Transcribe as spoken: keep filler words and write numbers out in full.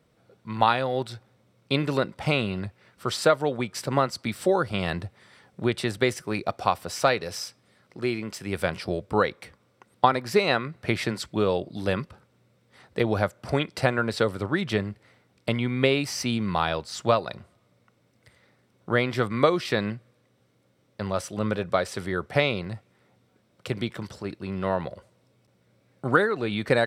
mild, indolent pain for several weeks to months beforehand, which is basically apophysitis, leading to the eventual break. On exam, patients will limp, they will have point tenderness over the region, and you may see mild swelling. Range of motion, unless limited by severe pain, can be completely normal. Rarely you can